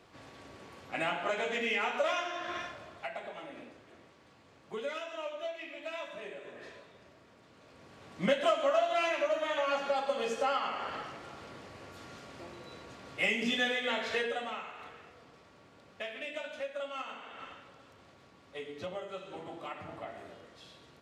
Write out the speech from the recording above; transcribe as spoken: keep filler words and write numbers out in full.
અને આ પ્રગતિની યાત્રા અટકવાની નથી. ગુજરાતનો ઔદ્યોગિક વિકાસ થઈ રહ્યો છે. મિત્રો, વડોદરા અને વડોદરાનો આસપાસનો વિસ્તાર એન્જિનિયરિંગના ક્ષેત્રમાં, ટેકનિકલ ક્ષેત્રમાં એક જબરદસ્ત મોટું કાઠું કાઢી રહ્યું છે.